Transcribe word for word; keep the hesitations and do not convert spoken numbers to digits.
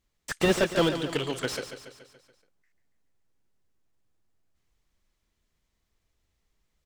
¿Qué exactamente tú quieres ofrecer?